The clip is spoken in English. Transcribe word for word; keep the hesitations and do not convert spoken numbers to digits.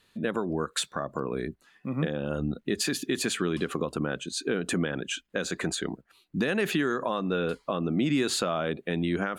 never works properly. Mm-hmm. And it's just it's just really difficult to manage uh, to manage as a consumer. Then if you're on the on the media side and you have